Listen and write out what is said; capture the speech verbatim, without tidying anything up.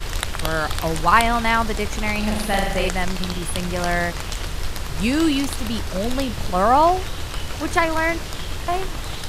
For a while now, the dictionary has said they, them can be singular. You used to be only plural, which I learned today.